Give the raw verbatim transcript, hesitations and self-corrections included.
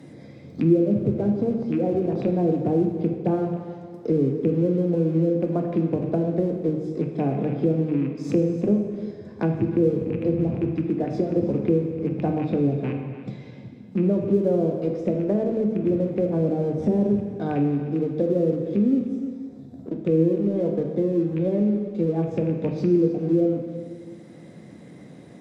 Y en este caso, si hay una zona del país que está eh, teniendo un movimiento más que importante, es esta región centro, así que es la justificación de por qué estamos hoy acá. No quiero extenderme, simplemente agradecer al directorio del F I S, P M, O P P y M I E N, que hacen posible también